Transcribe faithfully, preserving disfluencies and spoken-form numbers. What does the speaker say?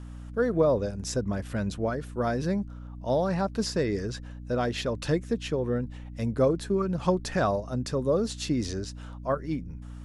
"Very well, then," said my friend's wife, rising. "All I have to say is that I shall take the children and go to an hotel until those cheeses are eaten."